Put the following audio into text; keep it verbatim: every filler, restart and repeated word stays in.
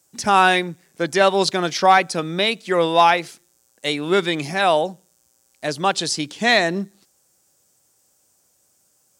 time the devil is going to try to make your life a living hell as much as he can,